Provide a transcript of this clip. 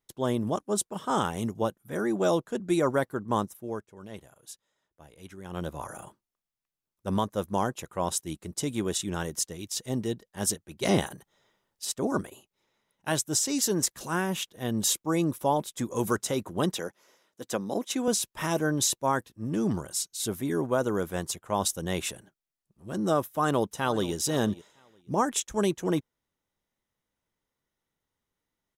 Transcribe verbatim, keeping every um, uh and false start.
explain what was behind what very well could be a record month for tornadoes by Adriana Navarro. The month of March across the contiguous United States ended as it began, stormy. As the seasons clashed and spring fought to overtake winter, the tumultuous pattern sparked numerous severe weather events across the nation. When the final tally is in, March twenty twenty